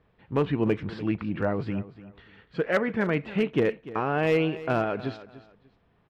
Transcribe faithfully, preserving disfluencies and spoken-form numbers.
Most people make them sleepy, drowsy. So every time I take it, I uh, just